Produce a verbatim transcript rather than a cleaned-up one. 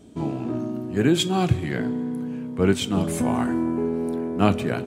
It is not here, but it's not far. Not yet.